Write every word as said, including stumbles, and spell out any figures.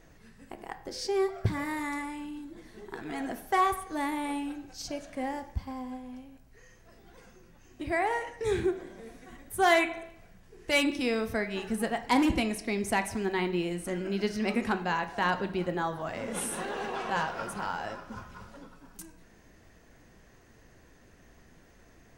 I got the champagne. I'm in the fast lane. Chick-a-pay. You hear it? It's like, thank you, Fergie, because if anything screams sex from the nineties and needed to make a comeback, that would be the Nell voice. That was hot.